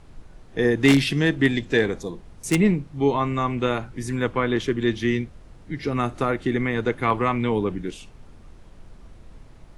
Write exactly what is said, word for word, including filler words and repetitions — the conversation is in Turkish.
e, değişimi birlikte yaratalım. Senin bu anlamda bizimle paylaşabileceğin üç anahtar kelime ya da kavram ne olabilir?